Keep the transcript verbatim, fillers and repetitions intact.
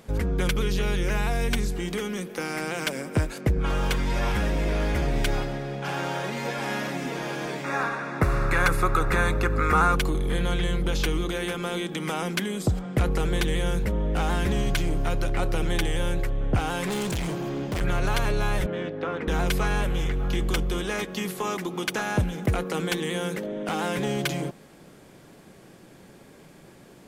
D'un peu joli à l'esprit de métal. Can't fuck, I can't keep my cool. In a limb, best you get your married the man blues. At a million, I need you. At a, at a million, I need you. In a lie, lie, me, thunder fire me. Kiko to like you for bugu time. At a million, I need you.